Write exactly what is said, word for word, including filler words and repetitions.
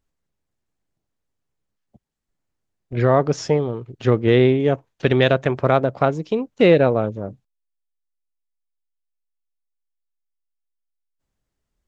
Jogo sim, mano. Joguei a primeira temporada quase que inteira lá já.